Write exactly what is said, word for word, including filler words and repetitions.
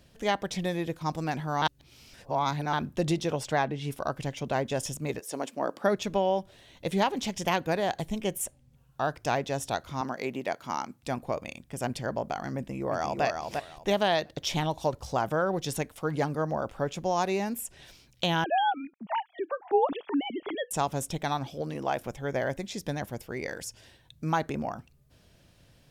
The opportunity to compliment her on and um, the digital strategy for Architectural Digest has made it so much more approachable. If you haven't checked it out, go to, I think it's arch digest dot com or A D dot com. Don't quote me because I'm terrible about remembering the U R L. The but U R L, but they have a, a channel called Clever, which is like for a younger, more approachable audience. And itself has taken on a whole new life with her there. I think she's been there for three years. Might be more.